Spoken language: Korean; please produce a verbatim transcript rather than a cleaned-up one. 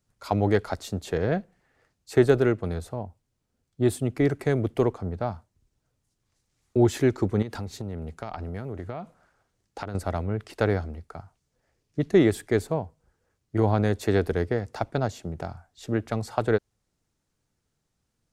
감옥에 갇힌 채 제자들을 보내서 예수님께 이렇게 묻도록 합니다. 오실 그분이 당신입니까? 아니면 우리가 다른 사람을 기다려야 합니까? 이때 예수께서 요한의 제자들에게 답변하십니다. 십일 장 사 절에